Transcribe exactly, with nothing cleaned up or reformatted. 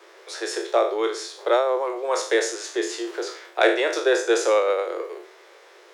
os receptadores para algumas peças específicas. Aí dentro desse, dessa